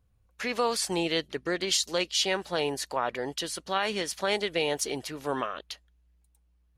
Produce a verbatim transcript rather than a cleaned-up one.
Prevost needed the British Lake Champlain Squadron to supply his planned advance into Vermont.